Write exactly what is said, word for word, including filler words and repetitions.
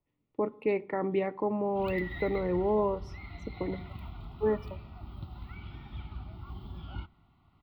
porque cambia como el tono de voz, se pone grueso.